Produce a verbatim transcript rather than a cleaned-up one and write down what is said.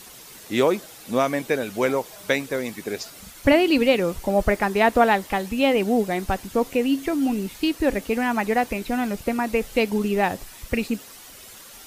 Y hoy, nuevamente en el vuelo veinte veintitrés. Freddy Libreros, como precandidato a la alcaldía de Buga, enfatizó que dicho municipio requiere una mayor atención en los temas de seguridad, principalmente